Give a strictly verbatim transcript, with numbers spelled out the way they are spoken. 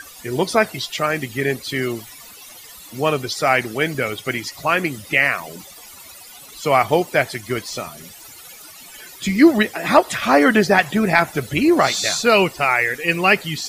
It looks like he's trying to get into one of the side windows, but he's climbing down. So I hope that's a good sign. Do you? Re- How tired does that dude have to be right now? So tired. And like you